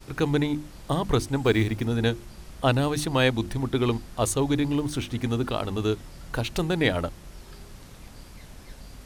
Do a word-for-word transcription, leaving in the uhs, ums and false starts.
Company ആ പ്രശ്നം പരിഹരിക്കുന്നതിന് അനാവശ്യമായ ബുദ്ധിമുട്ടുകളും അസൗകര്യങ്ങളും സൃഷ്ടിക്കുന്നത് കാണുന്നത് കഷ്ടം തന്നെയാണ്.